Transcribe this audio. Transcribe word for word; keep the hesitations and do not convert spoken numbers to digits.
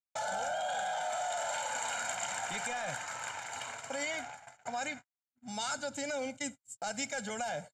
ये क्या है? अरे हमारी माँ जो थी ना, उनकी शादी का जोड़ा है।